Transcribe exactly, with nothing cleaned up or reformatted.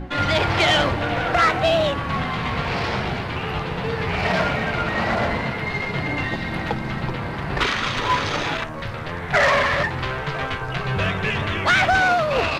Let's go! Rocky! Wahoo!